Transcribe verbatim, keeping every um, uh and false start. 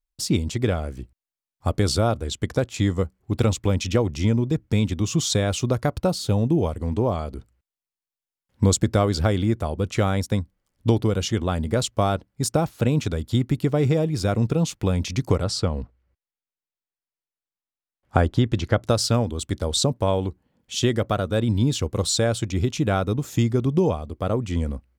paciente grave. Apesar da expectativa, o transplante de Aldino depende do sucesso da captação do órgão doado. No Hospital Israelita Albert Einstein, doutora Shirline Gaspar está à frente da equipe que vai realizar um transplante de coração. A equipe de captação do Hospital São Paulo chega para dar início ao processo de retirada do fígado doado para Aldino.